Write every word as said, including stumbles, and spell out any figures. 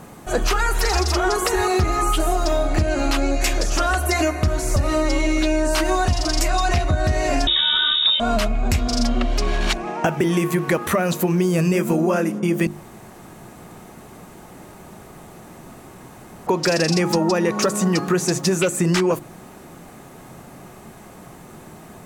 I trust in a process, so good. I trust in a process. You never, you never let. I believe you got plans for me, I never worry even. Oh God, I never worry. I trust in your process, Jesus in you.